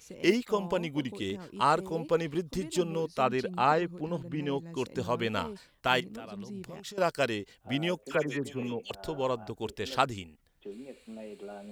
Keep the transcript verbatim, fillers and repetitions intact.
এই কোম্পানিগুলিকে আর কোম্পানি বৃদ্ধির জন্য তাদের আয় পুনঃবিনিয়োগ করতে হবে না, তাই তারা লভ্যাংশের আকারে বিনিয়োগকারীদের জন্য অর্থ বরাদ্দ করতে স্বাধীন।